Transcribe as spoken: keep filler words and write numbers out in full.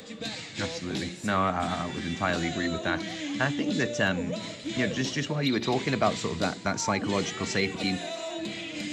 Absolutely. No, I, I would entirely agree with that. And I think that, um, you know, just, just while you were talking about sort of that, that psychological safety,